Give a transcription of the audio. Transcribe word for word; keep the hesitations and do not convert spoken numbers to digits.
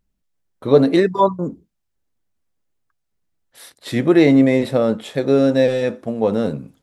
그거는 일본 지브리 애니메이션 최근에 본 거는